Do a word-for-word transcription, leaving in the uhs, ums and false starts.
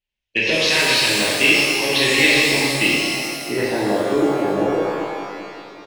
De Tots Sants a Sant Martí, onze dies i un matí, i de Sant Martí, el nou.